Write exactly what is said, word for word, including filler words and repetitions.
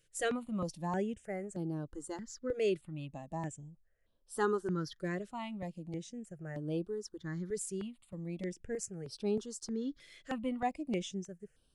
Some of the most valued friends I now possess were made for me by Basil. Some of the most gratifying recognitions of my labors which I have received from readers personally strangers to me have been recognitions of the